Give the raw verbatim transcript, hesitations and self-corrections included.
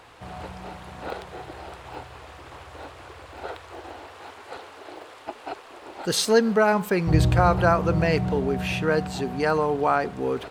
The slim brown fingers carved out the maple with shreds of yellow white wood.